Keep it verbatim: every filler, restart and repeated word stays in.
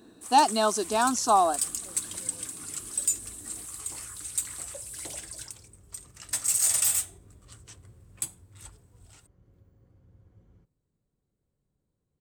That nails it down solid.